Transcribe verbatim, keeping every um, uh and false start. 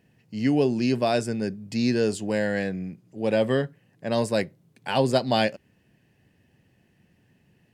you a Levi's and Adidas wearing whatever. And I was like, I was at my